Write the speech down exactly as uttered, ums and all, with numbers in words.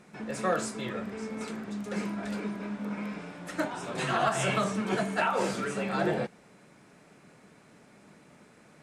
As far as speedrun is concerned, right? So awesome. That was really cool.